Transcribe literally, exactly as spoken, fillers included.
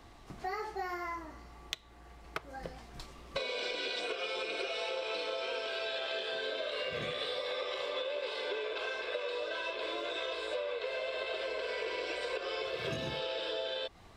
Papa.